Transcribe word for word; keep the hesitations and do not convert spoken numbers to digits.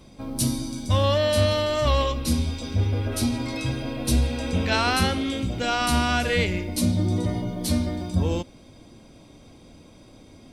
Oh, cantare.